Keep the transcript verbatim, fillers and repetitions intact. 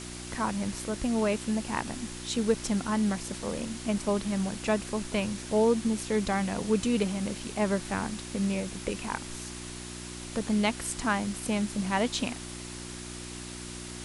caught him slipping away from the cabin, she whipped him unmercifully, and told him what dreadful things old Mister d'Arnault would do to him if he ever found him near the big house. But the next time Samson had a chance,